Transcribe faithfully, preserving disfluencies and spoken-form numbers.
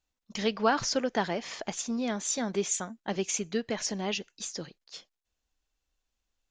Grégoire Solotareff a signé ainsi un dessin avec ces deux personnages historiques.